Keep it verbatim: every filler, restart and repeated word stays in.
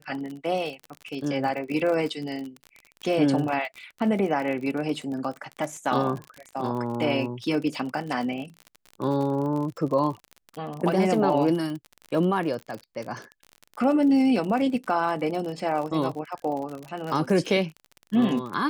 봤는데 그렇게 이제 음. 나를 위로해주는 게 음. 정말 하늘이 나를 위로해주는 것 같았어. 어. 그래서 어. 그때 기억이 잠깐 나네. 어, 그거. 어, 근데 하지만 뭐, 우리는 연말이었다, 그때가. 그러면은 연말이니까 내년 운세라고 어. 생각을 하고 하는 거지. 아, 그렇게? 응. 어. 아,